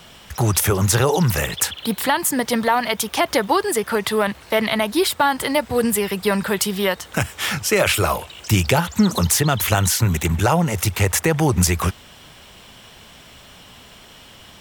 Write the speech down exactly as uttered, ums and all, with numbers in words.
Gut für unsere Umwelt. Die Pflanzen mit dem blauen Etikett der Bodenseekulturen werden energiesparend in der Bodenseeregion kultiviert. Sehr schlau. Die Garten- und Zimmerpflanzen mit dem blauen Etikett der Bodenseekulturen.